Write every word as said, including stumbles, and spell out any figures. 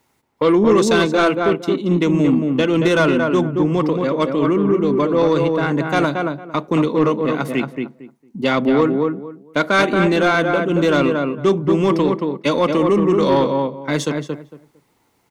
hol wuro Sénégal totti inde mum daɗodiral dogdu moto e oto lolluɗo baɗowo hitande kala hakkunde Europe e Afrique jaabowol Dakar innira daɗodiral dogdu moto e oto lolluɗo o hayso